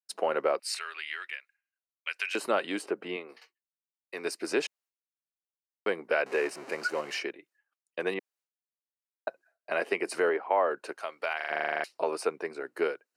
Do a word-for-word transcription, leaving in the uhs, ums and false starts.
point about surly Jurgen, but they're just not used to being in this position, having bad days and things going shitty. And then you, and I think it's very hard to come back, all of a sudden things are good.